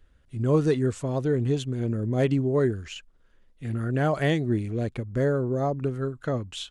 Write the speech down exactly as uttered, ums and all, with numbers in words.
You know that your father and his men are mighty warriors, and are now angry like a bear robbed of her cubs.